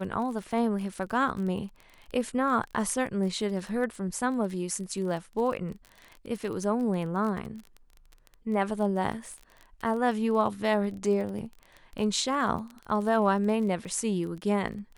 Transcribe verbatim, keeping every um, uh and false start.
and all the family have forgotten me. If not, I certainly should have heard from some of you since you left Boyton, if it was only a line. Nevertheless, I love you all very dearly, and shall, although I may never see you again.